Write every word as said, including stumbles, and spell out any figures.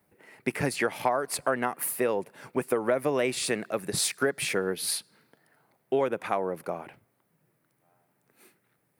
because your hearts are not filled with the revelation of the scriptures or the power of God.